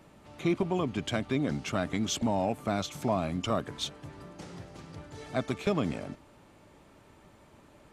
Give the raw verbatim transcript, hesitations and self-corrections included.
capable of detecting and tracking small, fast-flying targets. At the killing end,